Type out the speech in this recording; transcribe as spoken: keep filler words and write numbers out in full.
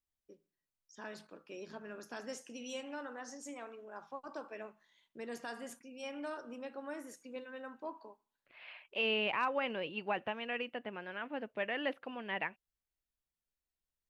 ¿sabes? Porque, hija, me lo estás describiendo, no me has enseñado ninguna foto, pero me lo estás describiendo, dime cómo es, descríbemelo un poco. Eh, ah, bueno, igual también ahorita te mando una foto, pero él es como naranja.